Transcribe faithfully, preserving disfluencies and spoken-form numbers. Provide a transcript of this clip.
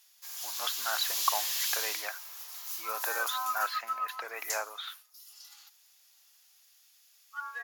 Unos nacen con estrella y otros nacen estrellados.